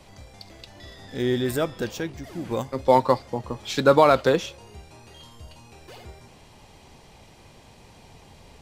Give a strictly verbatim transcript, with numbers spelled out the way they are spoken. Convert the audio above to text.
Et les herbes, t'as check du coup ou pas? Non, pas encore, pas encore. Je fais d'abord la pêche.